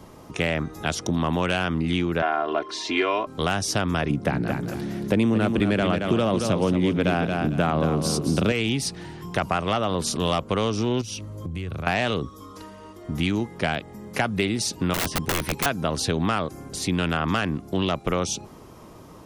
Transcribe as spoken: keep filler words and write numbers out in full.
que es commemora amb lliure elecció la Samaritana. Tenim una primera lectura del segon llibre dels Reis que parla dels leprosos d'Israel. Diu que cap d'ells no va ser purificat del seu mal, sinó Naaman, un leprós